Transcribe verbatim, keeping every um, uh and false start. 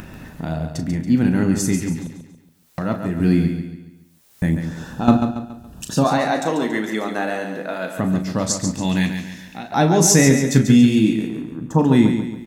uh, to be even an early stage startup. They really think. Um, so I, I totally agree with you on that end uh, from the trust component. I will say to be totally